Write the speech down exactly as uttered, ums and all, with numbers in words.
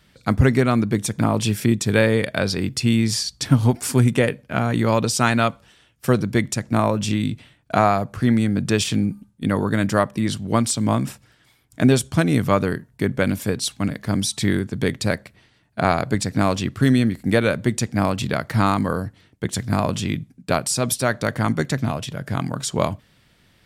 I'm putting it on the Big Technology feed today as a tease to hopefully get uh, you all to sign up for the Big Technology uh, Premium Edition. You know, we're going to drop these once a month. And there's plenty of other good benefits when it comes to the Big Tech, uh, Big Technology Premium. You can get it at big technology dot com or big technology dot substack dot com. big technology dot com works well.